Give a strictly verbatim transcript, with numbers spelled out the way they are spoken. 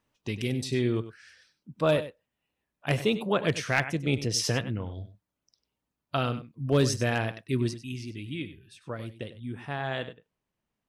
dig into. But I think what attracted me to Sentinel um, was that it was easy to use, right? That you had